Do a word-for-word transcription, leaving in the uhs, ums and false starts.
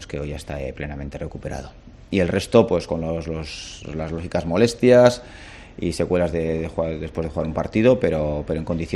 que hoy ya está eh, plenamente recuperado. Y el resto, pues con los, los, las lógicas molestias y secuelas de, de jugar, después de jugar un partido, pero, pero en condiciones